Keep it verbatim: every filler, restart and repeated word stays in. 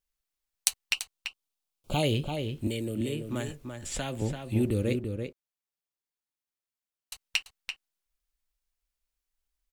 Kae neno le ma savo yudore